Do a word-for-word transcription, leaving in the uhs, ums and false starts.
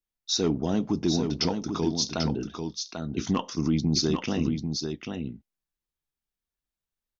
So why would they so want to drop the gold standard, the gold standard if not for the reasons they claim? Reasons they claim?